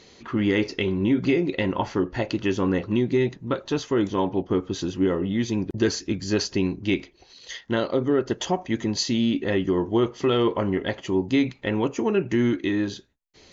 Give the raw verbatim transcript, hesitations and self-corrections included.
create a new gig and offer packages on that new gig, but just for example purposes, we are using this existing gig. Now over at the top, you can see uh, your workflow on your actual gig, and what you want to do is